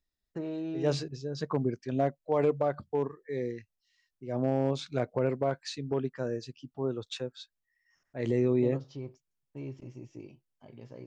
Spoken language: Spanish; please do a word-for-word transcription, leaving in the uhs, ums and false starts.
Ella Sí, se, ella se convirtió en la quarterback por, eh, digamos, la quarterback simbólica de ese equipo de los Chiefs. Ahí le dio de bien. los Chiefs. Sí, sí, sí, sí. Ahí les ha ido